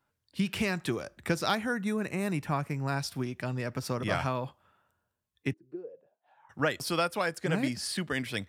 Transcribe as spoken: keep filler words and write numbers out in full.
He can't do it. Because I heard you and Annie talking last week on the episode about yeah. how it's good. Right. So that's why it's going right? to be super interesting.